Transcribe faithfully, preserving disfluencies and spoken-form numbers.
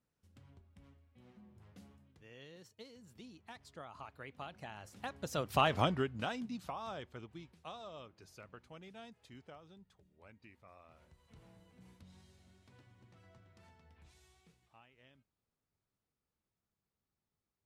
This is the Extra Hot Great Podcast, episode five ninety-five for the week of December twenty-ninth, two thousand twenty-five. I am